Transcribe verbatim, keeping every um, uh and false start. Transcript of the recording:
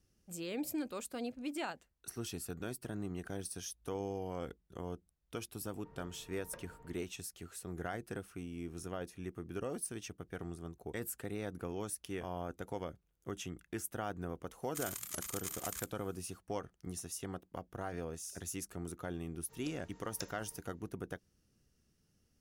надеемся на то, что они победят. Слушай, с одной стороны, мне кажется, что вот, то, что зовут там шведских, греческих сонграйтеров и вызывают Филиппа Бедровицевича по первому звонку, это скорее отголоски э, такого очень эстрадного подхода, от, от которого до сих пор не совсем оправилась российская музыкальная индустрия, и просто кажется, как будто бы так